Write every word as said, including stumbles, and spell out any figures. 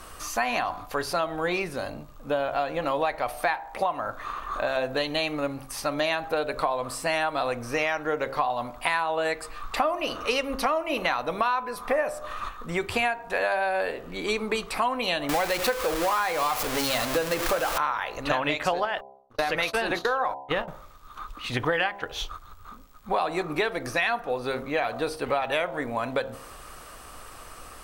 Sam, for some reason, the uh, you know, like a fat plumber. Uh, they name them Samantha to call him Sam, Alexandra to call him Alex, Tony, even Tony now. The mob is pissed. You can't uh, even be Tony anymore. They took the Y off of the end and they put an I. And Toni Collette. It, that makes Sense. It a girl. Yeah, she's a great actress. Well, you can give examples of, yeah, just about everyone, but